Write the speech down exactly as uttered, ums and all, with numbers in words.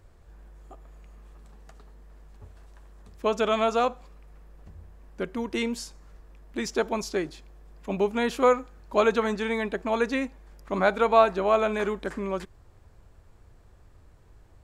First, the runners-up, the two teams, please step on stage. From Bhubaneswar, College of Engineering and Technology, from Hyderabad, Jawaharlal Nehru Technology.